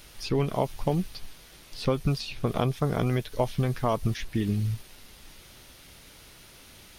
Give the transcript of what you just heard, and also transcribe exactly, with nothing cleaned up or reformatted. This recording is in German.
aufkommt, sollten Sie von Anfang an mit offenen Karten spielen.